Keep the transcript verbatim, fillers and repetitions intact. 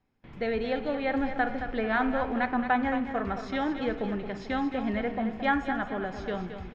Debería el gobierno estar desplegando una campaña de información y de comunicación que genere confianza en la población